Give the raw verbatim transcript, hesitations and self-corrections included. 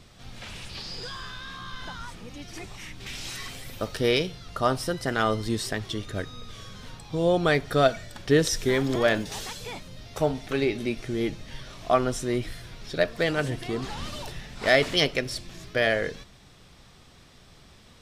Okay, constant, and I'll use Sanctuary card. Oh my god, this game went completely great. Honestly, should I play another game? Yeah, I think I can spare